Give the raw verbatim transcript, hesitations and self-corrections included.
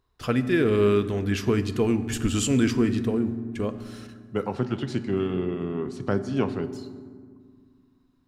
neutralité euh, dans des choix éditoriaux, puisque ce sont des choix éditoriaux, tu vois. Ben, en fait, le truc, c'est que c'est pas dit, en fait.